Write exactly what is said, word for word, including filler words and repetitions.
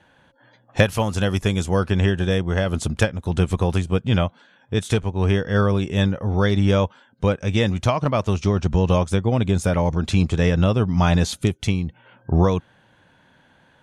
Headphones and everything is working here today. We're having some technical difficulties, but, you know, it's typical here early in radio. But, again, we're talking about those Georgia Bulldogs. They're going against that Auburn team today, another minus fifteen road.